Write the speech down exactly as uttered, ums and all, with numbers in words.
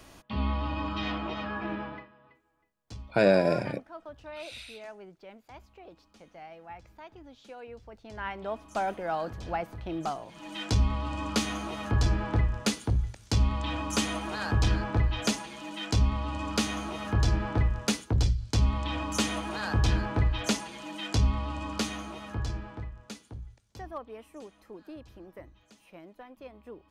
係係。Coco Trade here with James Estridge. Today we're excited to show you forty-nine Northburg Road, West Kimball. This 座别墅土地平整，全砖建筑，